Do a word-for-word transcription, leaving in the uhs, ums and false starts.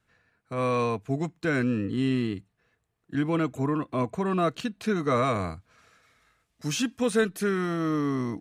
어, 보급된 이 일본의 코로나, 어, 코로나 키트가 구십 퍼센트